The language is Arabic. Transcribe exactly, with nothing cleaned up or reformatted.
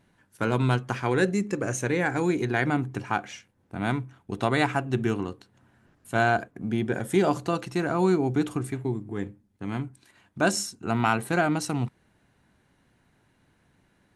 فلما التحولات دي تبقى سريعة قوي اللعيبة ما بتلحقش، تمام، وطبيعي حد بيغلط، فبيبقى فيه اخطاء كتير قوي وبيدخل فيكوا جوان، تمام. بس لما على الفرقة مثلا